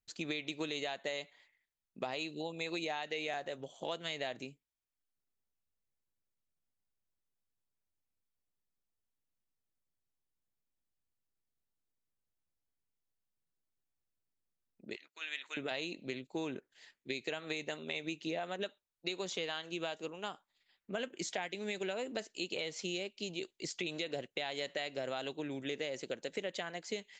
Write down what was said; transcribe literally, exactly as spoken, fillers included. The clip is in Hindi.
उसकी बेटी को ले जाता है। भाई वो मेरे को याद है, याद है, बहुत मजेदार थी। बिल्कुल बिल्कुल भाई बिल्कुल। विक्रम वेदम में भी किया, मतलब देखो शेरान की बात करूँ ना, मतलब स्टार्टिंग में मेरे को लगा कि बस एक ऐसी है कि जो स्ट्रेंजर घर पे आ जाता है, घर वालों को लूट लेता है, ऐसे करता है, फिर अचानक से